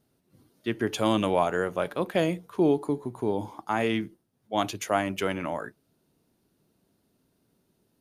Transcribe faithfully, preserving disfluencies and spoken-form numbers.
dip your toe in the water of like, okay, cool, cool, cool, cool. I want to try and join an org.